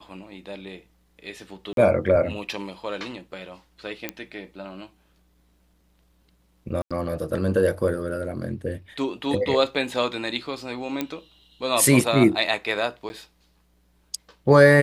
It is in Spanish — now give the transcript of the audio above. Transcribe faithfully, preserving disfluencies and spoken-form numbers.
¿no? Y darle ese futuro Claro, claro. mucho mejor al niño, pero pues hay gente que, plano, no. No, no, no, totalmente de acuerdo, verdaderamente. ¿Tú, tú, tú Eh, has pensado tener hijos en algún momento? Bueno, o sí, sea, sí, ¿a, a qué edad, pues?